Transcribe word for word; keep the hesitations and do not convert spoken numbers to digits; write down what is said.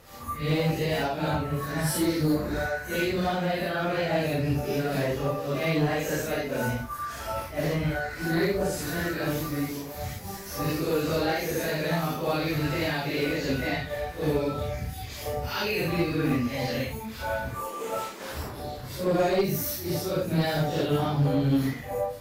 এই যে আপনার হাসিগো এই তোমার ভাই আমরা আগে কিন্তু লাইক তো এই লাইক সাবস্ক্রাইব করেন এনে लाइक और सब्सक्राइब कर दीजिए बिल्कुल तो लाइक सब्सक्राइब करें हम आपको आगे मिलते हैं आगे लेके चलते हैं तो आगे के वीडियो में मिलते हैं चलिए तो गाइस इस वक्त मैं चल रहा हूँ